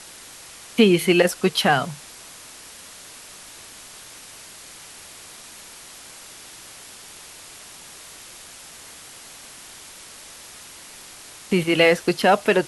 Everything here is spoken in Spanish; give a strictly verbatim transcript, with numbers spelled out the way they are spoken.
Sí, sí la he escuchado. Sí, sí la he escuchado, pero